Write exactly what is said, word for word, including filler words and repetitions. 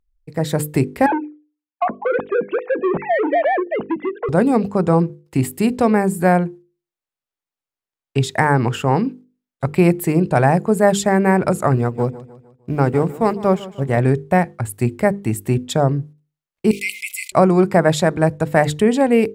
És a stickkel oda nyomkodom, tisztítom ezzel, és elmosom a két szín találkozásánál az anyagot. Nagyon fontos, hogy előtte a sticket tisztítsam. Itt alul kevesebb lett a festőzselé,